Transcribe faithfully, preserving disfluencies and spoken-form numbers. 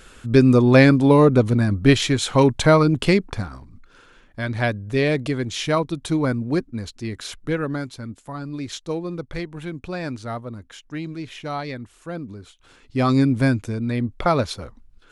been the landlord of an ambitious hotel in Cape Town, and had there given shelter to and witnessed the experiments and finally stolen the papers and plans of an extremely shy and friendless young inventor named Palliser.